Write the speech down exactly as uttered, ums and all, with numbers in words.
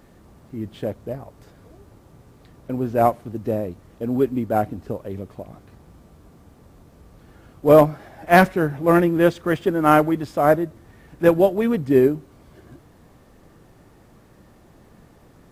he had checked out and was out for the day and wouldn't be back until eight o'clock. Well, after learning this, Christian and I, we decided that what we would do